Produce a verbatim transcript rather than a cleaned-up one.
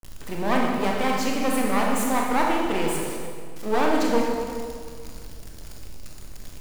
patrimônio e até dívidas enormes com a própria empresa. O ano de dois